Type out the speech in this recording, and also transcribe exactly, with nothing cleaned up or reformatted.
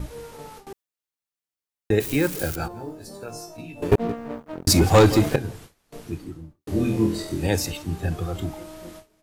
Der Erderwärmung ist fast die Welt, die Sie heute kennen, mit ihren ruhigen, gemäßigten Temperaturen.